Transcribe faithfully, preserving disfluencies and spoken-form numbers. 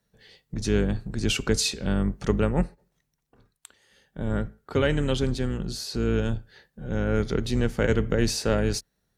gdzie, gdzie szukać problemu. Kolejnym narzędziem z rodziny Firebase'a jest